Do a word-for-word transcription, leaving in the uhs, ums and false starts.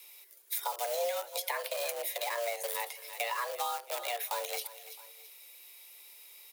Frau Bonino, ich danke Ihnen für die Anwesenheit, Ihre Antworten und Ihre Freundlichkeit.